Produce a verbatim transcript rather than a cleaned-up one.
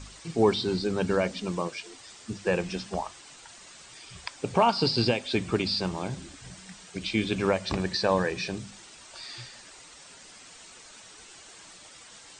forces in the direction of motion instead of just one. The process is actually pretty similar. We choose a direction of acceleration.